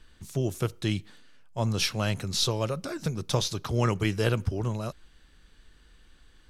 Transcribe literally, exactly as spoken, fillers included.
four fifty on the Schlanken side. I don't think the toss of the coin will be that important.